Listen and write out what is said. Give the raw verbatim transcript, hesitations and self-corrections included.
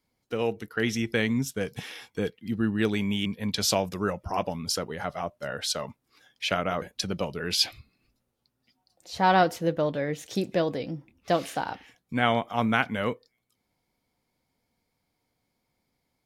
build the crazy things that that we really need and to solve the real problems that we have out there. So shout out to the builders. Shout out to the builders. Keep building. Don't stop. Now, on that note,